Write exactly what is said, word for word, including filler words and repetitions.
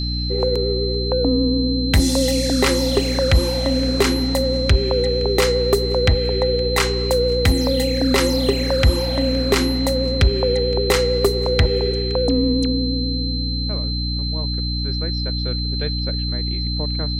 Episode of the Data Protection Made Easy podcast.